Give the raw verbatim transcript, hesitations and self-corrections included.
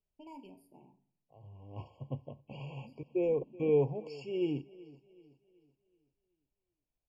클락이었어요. 아, 근데 그 혹시